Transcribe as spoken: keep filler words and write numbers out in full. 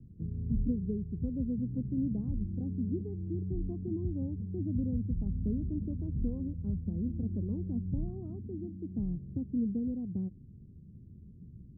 Aproveite todas as oportunidades para se divertir com o Pokémon GO, seja durante o passeio com seu cachorro, ao sair para tomar um café ou ao se exercitar. Toque no banner abaixo.